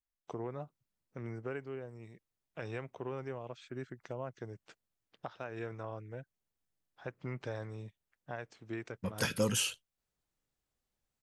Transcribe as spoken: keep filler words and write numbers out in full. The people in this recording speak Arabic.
كورونا. بالنسبة لي دول يعني أيام كورونا دي معرفش ليه في الجامعة كانت أحلى أيام نوعا ما. حتى إن أنت يعني قاعد في بيتك ما معاك. بتحضرش.